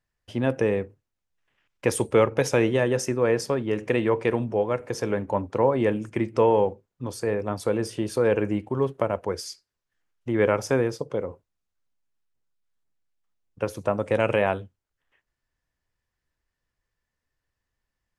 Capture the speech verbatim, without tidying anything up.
Imagínate que su peor pesadilla haya sido eso y él creyó que era un Bogart que se lo encontró y él gritó, no sé, lanzó el hechizo de ridículos para pues liberarse de eso, pero resultando que era real.